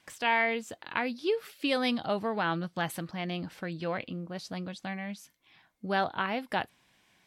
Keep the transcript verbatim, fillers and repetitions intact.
Stars, are you feeling overwhelmed with lesson planning for your English language learners? Well, I've got